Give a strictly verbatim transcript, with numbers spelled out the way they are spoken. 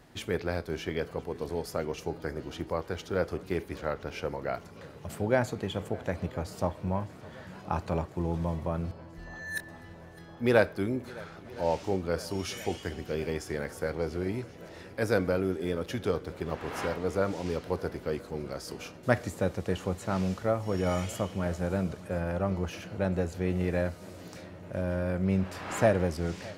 Ismét lehetőséget kapott az Országos Fogtechnikus Ipartestület, hogy képviseltesse magát. A fogászat és a fogtechnika szakma átalakulóban van. Mi lettünk a kongresszus fogtechnikai részének szervezői. Ezen belül én a csütörtöki napot szervezem, ami a protetikai kongresszus. Megtiszteltetés volt számunkra, hogy a szakma ezen rend, rangos rendezvényére, mint szervezők